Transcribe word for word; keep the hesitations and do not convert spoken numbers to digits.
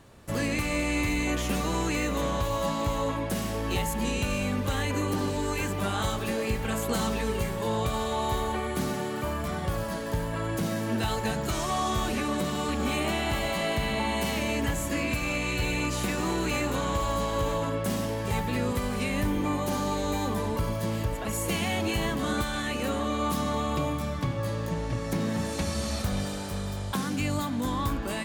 Вышу Его, я с Ним пойду, избавлю и прославлю Его. Долготою дней насыщу Его, явлю Ему спасение мое. Ангелом Он